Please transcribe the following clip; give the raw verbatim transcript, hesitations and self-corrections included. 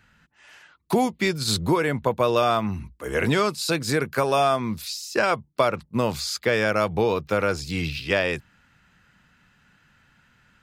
Купит с горем пополам, повернется к зеркалам, вся портновская работа разъезжает